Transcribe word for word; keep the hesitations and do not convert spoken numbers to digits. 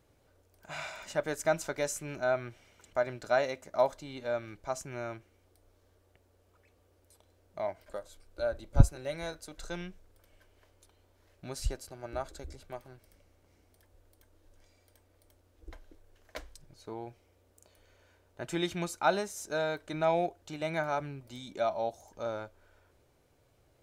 Ich habe jetzt ganz vergessen, ähm, bei dem Dreieck auch die ähm, passende... Oh Gott. Äh, die passende Länge zu trimmen. Muss ich jetzt nochmal nachträglich machen. So. Natürlich muss alles äh, genau die Länge haben, die ihr auch äh,